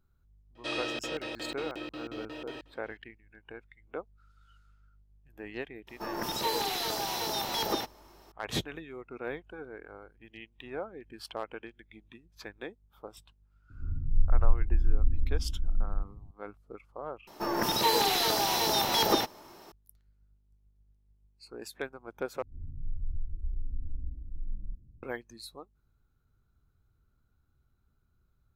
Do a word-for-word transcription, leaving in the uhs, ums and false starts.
Book as a register animal welfare charity in United Kingdom in the year eighteen ninety-six. Additionally, you have to write uh, in India it is started in Guindy, Chennai first, and now it is the biggest uh, welfare for. So explain the methods of write this one.